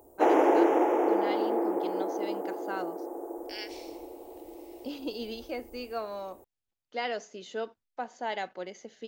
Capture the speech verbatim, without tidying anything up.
pareja con alguien con quien no se ven casados. Y dije así como, claro, si yo pasara por ese